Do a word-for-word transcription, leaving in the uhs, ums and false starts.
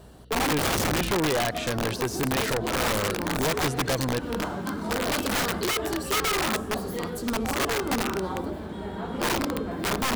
There's this initial reaction, there's this initial horror. What does the government...